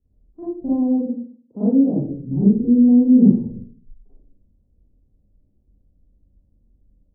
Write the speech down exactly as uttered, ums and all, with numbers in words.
Hashtag Party Like It's nineteen ninety-nine.